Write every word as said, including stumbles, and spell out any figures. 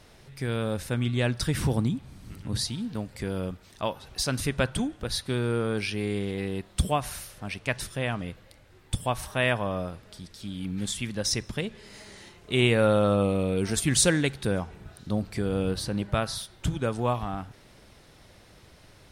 Euh, familiale très fournie aussi. Donc, euh, alors, ça ne fait pas tout parce que j'ai trois, enfin j'ai quatre frères, mais trois frères euh, qui, qui me suivent d'assez près. Et euh, je suis le seul lecteur. Donc, euh, ça n'est pas tout d'avoir un